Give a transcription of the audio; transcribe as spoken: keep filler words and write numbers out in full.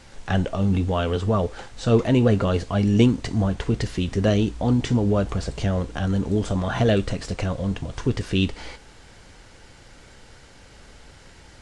and only Wire as well. So anyway guys, I linked my Twitter feed today onto my WordPress account, and then also my Hello Text account onto my Twitter feed.